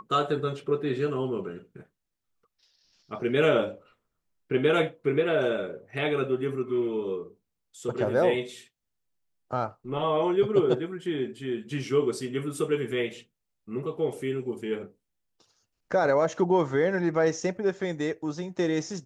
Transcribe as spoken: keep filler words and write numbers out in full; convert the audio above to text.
Tava tentando te proteger, não, meu bem. A primeira, primeira, primeira regra do livro do Maquiavel? sobrevivente. Ah, Não, é um livro, livro de, de, de jogo, assim, livro do sobrevivente. Nunca confie no governo. cara, eu acho que o governo ele vai sempre defender os interesses